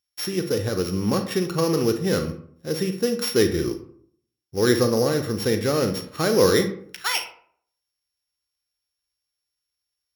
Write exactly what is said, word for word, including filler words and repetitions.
See if they have as much in common with him as he thinks they do. Lori's on the line from Saint John's. Hi, Lori. Hi.